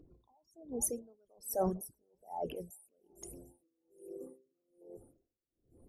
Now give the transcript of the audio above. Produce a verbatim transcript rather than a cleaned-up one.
Also missing the little sewn school bag and slate.